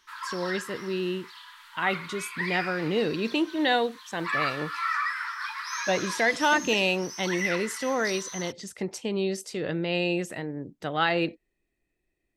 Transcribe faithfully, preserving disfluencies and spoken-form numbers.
stories that we, I just never knew. You think you know something, but you start talking and you hear these stories and it just continues to amaze and delight.